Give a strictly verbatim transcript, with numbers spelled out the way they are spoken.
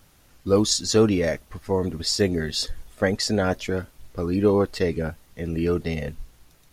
Los Zodiac performed with singers Frank Sinatra, Palito Ortega, and Leo Dan.